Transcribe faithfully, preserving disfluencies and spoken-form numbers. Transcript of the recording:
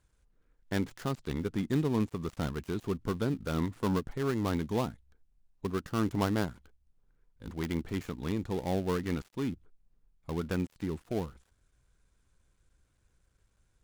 and trusting that the indolence of the savages would prevent them from repairing my neglect, would return to my mat, and waiting patiently until all were again asleep, I would then steal forth.